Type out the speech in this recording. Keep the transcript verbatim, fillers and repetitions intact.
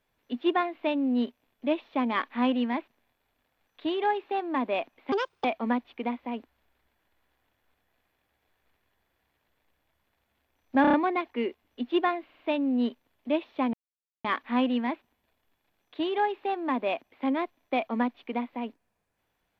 いちばん線に列車が入ります。黄色い線まで下がってお待ちください。まもなくいちばん線に列車が入ります。黄色い線まで下がってお待ちください。